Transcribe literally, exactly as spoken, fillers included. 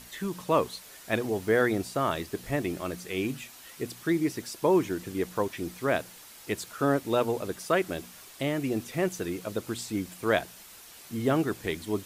too close, and it will vary in size depending on its age, its previous exposure to the approaching threat, its current level of excitement, and the intensity of the perceived threat. Younger pigs will